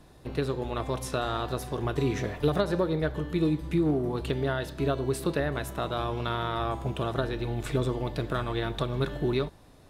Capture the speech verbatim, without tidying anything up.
inteso come una forza trasformatrice. La frase poi che mi ha colpito di più e che mi ha ispirato questo tema è stata una, appunto, una frase di un filosofo contemporaneo che è Antonio Mercurio,